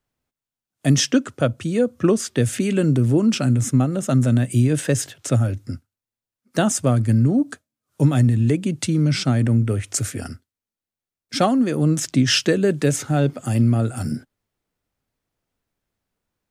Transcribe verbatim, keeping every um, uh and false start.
Ein Stück Papier plus der fehlende Wunsch eines Mannes an seiner Ehe festzuhalten. Das war genug, um eine legitime Scheidung durchzuführen. Schauen wir uns die Stelle deshalb einmal an.